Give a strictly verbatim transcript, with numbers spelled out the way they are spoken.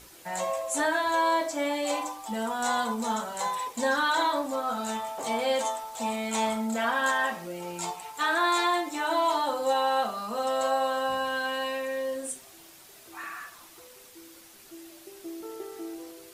hesitate no more, no more. It cannot wait. I'm yours. Wow.